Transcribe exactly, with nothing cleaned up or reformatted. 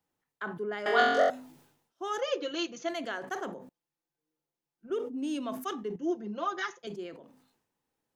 Abdoulaye Wade hoorejo leydi Sénégal tata bo lutniima fodde duuɓi noogas e jeegom